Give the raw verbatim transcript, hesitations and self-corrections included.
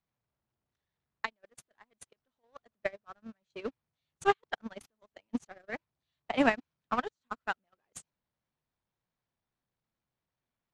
I noticed that I had skipped a hole at the very bottom of my shoe, so I had to unlace the whole thing and start over. But anyway, I wanted to talk about male guys.